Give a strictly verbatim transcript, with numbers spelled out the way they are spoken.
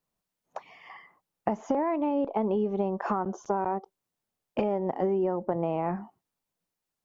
A serenade and evening concert in the open air.